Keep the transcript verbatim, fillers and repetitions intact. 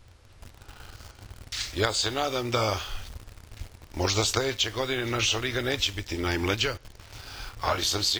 Ja se nadam da možda sledeće godine naša liga neće biti najmlađa, ali sam siguran